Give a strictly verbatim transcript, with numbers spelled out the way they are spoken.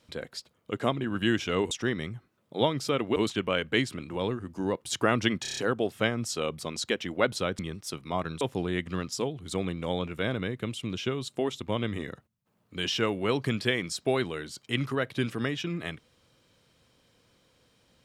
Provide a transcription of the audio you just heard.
Text, a comedy review show streaming, alongside Will, hosted by a basement dweller who grew up scrounging terrible fan subs on sketchy websites of modern, willfully ignorant soul whose only knowledge of anime comes from the shows forced upon him here. This show will contain spoilers, incorrect information, and